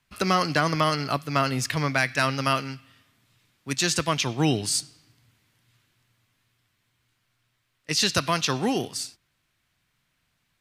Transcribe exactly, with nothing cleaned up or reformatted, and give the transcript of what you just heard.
Up the mountain, down the mountain, up the mountain. He's coming back down the mountain with just a bunch of rules. It's just a bunch of rules.